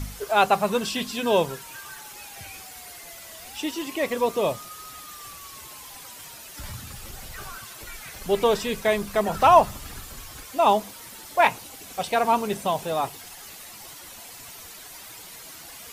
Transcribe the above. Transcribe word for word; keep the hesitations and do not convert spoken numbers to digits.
Ah, tá fazendo cheat de novo. Cheat de que que ele botou? Botou o cheat ficar, ficar mortal? Não. Ué, acho que era mais munição, sei lá.